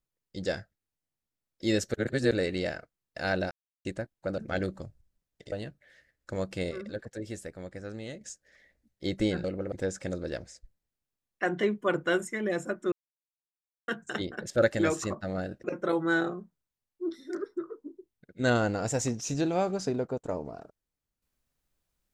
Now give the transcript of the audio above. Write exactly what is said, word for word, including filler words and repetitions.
y ya. Y después pues, yo le diría a la cita cuando el maluco, coño, como que Mm. lo que tú dijiste, como que esa es mi ex, y Tin, Ah, lo entonces que nos vayamos. tanta importancia le das a tu Sí, espero que no se loco, sienta mal. retraumado. No, no, o sea, si, si yo lo hago, soy loco traumado.